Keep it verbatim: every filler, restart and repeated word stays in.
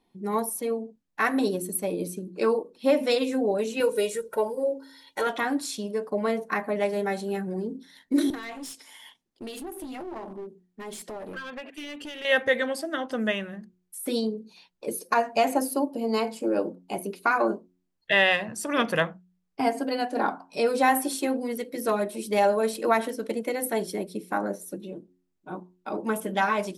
Nossa, eu amei essa série, assim. Eu revejo hoje, eu vejo como ela tá antiga, como a qualidade da imagem é ruim, mas mesmo assim eu amo a história. Ela vê que tem aquele apego emocional também, né? Sim, es- a- essa Supernatural, é assim que fala? É sobrenatural. É sobrenatural. Eu já assisti alguns episódios dela, eu acho, eu acho super interessante, né? Que fala sobre uma uma cidade